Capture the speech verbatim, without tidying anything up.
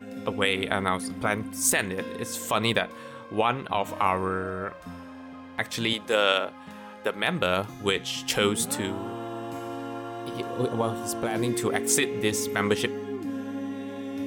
away, and I was planning to send it. It's funny that one of our, actually the the member which chose to, he, well, he's planning to exit this membership